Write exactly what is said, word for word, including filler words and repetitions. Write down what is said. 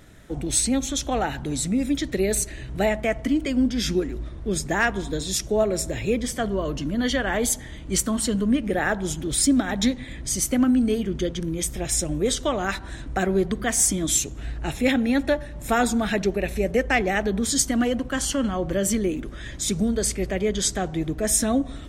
do Censo Escolar dois mil e vinte e três vai até trinta e um de julho. Os dados das escolas da Rede Estadual de Minas Gerais estão sendo migrados do CIMAD, Sistema Mineiro de Administração Escolar, para o Educacenso. A ferramenta faz uma radiografia detalhada do sistema educacional brasileiro. Segundo a Secretaria de Estado de Educação,